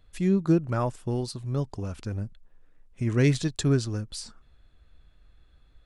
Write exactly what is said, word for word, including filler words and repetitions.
few good mouthfuls of milk left in it. He raised it to his lips.